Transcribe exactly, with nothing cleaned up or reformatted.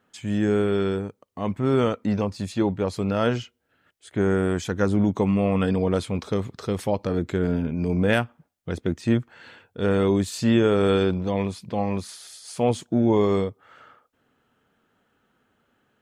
Je suis euh, un peu euh, identifié au personnage, parce que Chaka Zulu comme moi, on a une relation très très forte avec euh, nos mères respectives. Euh, aussi euh, dans le, dans le sens où euh,